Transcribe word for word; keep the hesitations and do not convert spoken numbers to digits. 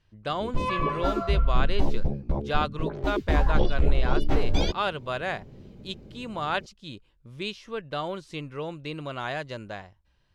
Down syndrome दे बारे च जागरूकता पैदा करने आस्तै हर ब'रै इक्की मार्च गी विश्व डाउन सिंड्रोम दिन मनाया जंदा ऐ।